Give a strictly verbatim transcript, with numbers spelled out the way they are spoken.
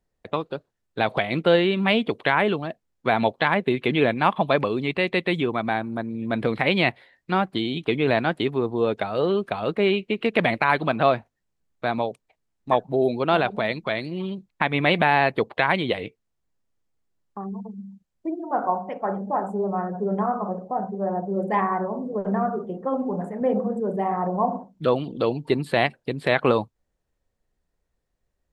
có có- là khoảng tới mấy chục trái luôn á. Và một trái thì kiểu như là nó không phải bự như trái trái trái dừa mà mà mình mình thường thấy nha. Nó chỉ kiểu như là nó chỉ vừa vừa cỡ cỡ cái cái cái cái bàn tay của mình thôi. Và một một buồng của nó là Ồ. khoảng khoảng hai mươi mấy ba chục trái như vậy. À. Thế nhưng mà có sẽ có những quả dừa mà là dừa non và có những quả dừa là dừa già đúng không? Dừa non thì cái cơm của nó sẽ mềm hơn dừa già đúng không? Đúng đúng, chính xác chính xác luôn.